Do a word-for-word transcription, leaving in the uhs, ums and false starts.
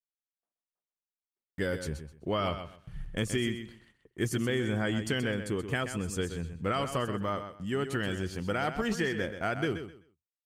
Gotcha. Wow. And see, it's amazing how you turn that into a counseling session. But I was talking about your transition. But I appreciate that. I do.